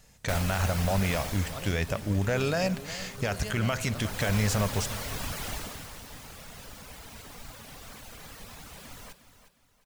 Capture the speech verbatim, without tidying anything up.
nähdä monia yhtyeitä uudelleen. Ja että kyllä mäkin tykkään niin sanotusti